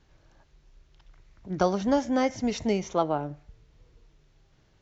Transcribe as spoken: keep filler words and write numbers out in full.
должна знать смешные слова